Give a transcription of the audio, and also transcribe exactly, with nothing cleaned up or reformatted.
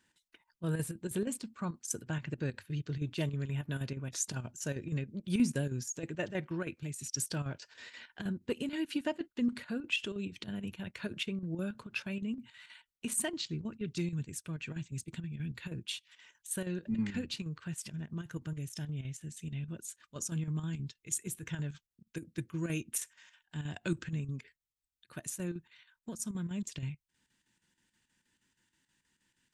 Well, there's a, there's a list of prompts at the back of the book for people who genuinely have no idea where to start. So, you know, use those. They're, they're, they're great places to start. Um, but, you know, if you've ever been coached or you've done any kind of coaching work or training, essentially what you're doing with exploratory writing is becoming your own coach. So mm. a coaching question, like Michael Bungay-Stanier says, you know, what's what's on your mind is, is the kind of the, the great uh, opening. So what's on my mind today?